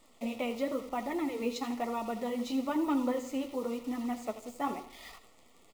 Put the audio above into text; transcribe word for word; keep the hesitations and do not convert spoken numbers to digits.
sanitiser ઉત્પાદન અને વેચાણ કરવા બદલ જીવન મંગલસિંહ પુરોહિત નામના શખ્સ સામે